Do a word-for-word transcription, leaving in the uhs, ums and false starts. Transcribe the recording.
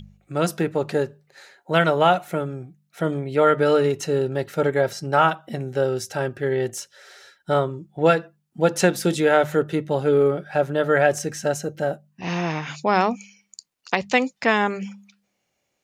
most people could learn a lot from from your ability to make photographs not in those time periods. Um, what what tips would you have for people who have never had success at that? Uh, well, I think um,